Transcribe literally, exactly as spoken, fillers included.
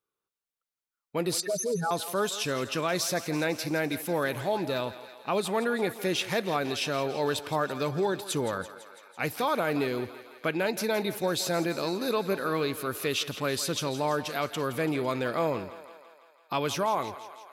When discussing Hal's first show, July second, nineteen ninety-four, at Holmdel, I was wondering if Phish headlined the show or was part of the Horde tour. I thought I knew, but nineteen ninety-four sounded a little bit early for Phish to play such a large outdoor venue on their own. I was wrong.